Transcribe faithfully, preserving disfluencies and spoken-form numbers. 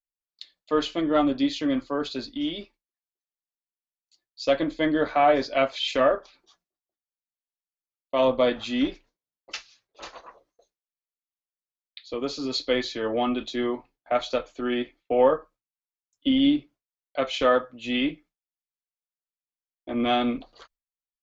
First finger on the D string in first is E. Second finger high is F sharp, followed by G. So this is a space here, one to two, half step three, four, E, F sharp, G, and then